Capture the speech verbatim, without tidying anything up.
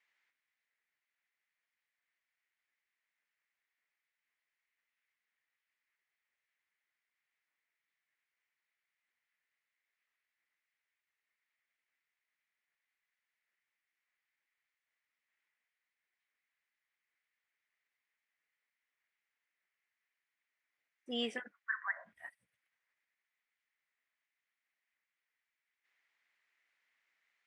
Sí, son superbonitas.